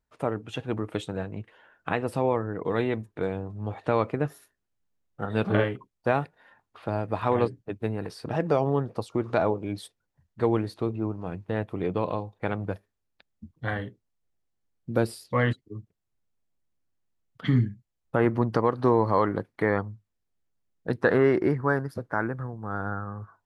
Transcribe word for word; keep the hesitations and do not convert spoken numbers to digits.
اكتر بشكل بروفيشنال يعني. عايز اصور قريب آه، محتوى كده عن الرياضة اي. بتاع. فبحاول اظبط اي. الدنيا. لسه بحب عموما التصوير بقى والجو الاستوديو والمعدات والإضاءة والكلام ده. اي. بس. كويس. طيب وانت برضو هقول لك، انت ايه ايه هواية نفسك تتعلمها وما